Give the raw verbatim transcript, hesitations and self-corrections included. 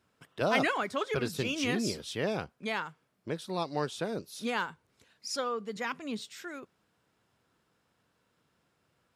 Up, I know. I told you it was genius. Genius. Yeah. Yeah. Makes a lot more sense. Yeah. So the Japanese troop